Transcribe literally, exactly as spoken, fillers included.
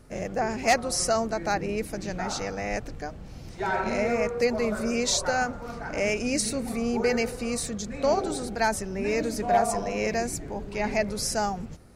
é, da redução da tarifa de energia elétrica, é, tendo em vista é, isso vir em benefício de todos os brasileiros e brasileiras, porque a redução